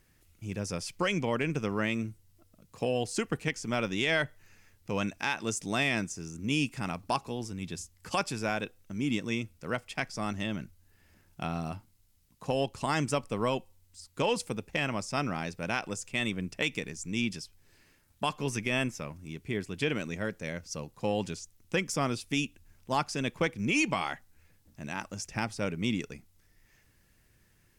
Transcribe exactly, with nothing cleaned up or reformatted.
He does a springboard into the ring. Cole super kicks him out of the air. But when Atlas lands, his knee kind of buckles and he just clutches at it immediately. The ref checks on him and uh, Cole climbs up the rope, goes for the Panama Sunrise, but Atlas can't even take it. His knee just buckles again, so he appears legitimately hurt there. So Cole just thinks on his feet, locks in a quick knee bar, and Atlas taps out immediately.